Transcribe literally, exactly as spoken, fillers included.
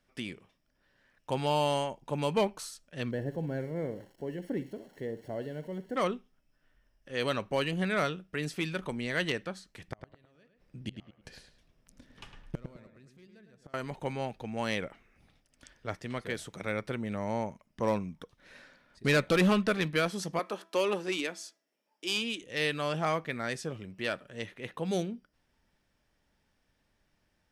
tío. Como, como Vox, en vez de comer pollo frito, que estaba lleno de colesterol, eh, bueno, pollo en general, Prince Fielder comía galletas, que estaba lleno de diabetes. Pero bueno, Prince Fielder ya sabemos cómo, cómo era. Lástima sí. que su carrera terminó pronto. Sí, Mira, sí. Tory Hunter limpiaba sus zapatos todos los días y eh, no dejaba que nadie se los limpiara. Es, es común